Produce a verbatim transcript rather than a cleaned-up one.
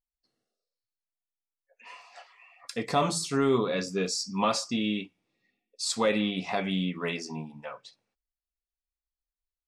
it comes through as this musty, sweaty, heavy, raisiny note.